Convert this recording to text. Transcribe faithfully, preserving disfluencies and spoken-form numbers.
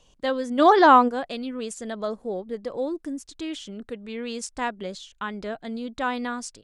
There was no longer any reasonable hope that the old constitution could be re-established under a new dynasty.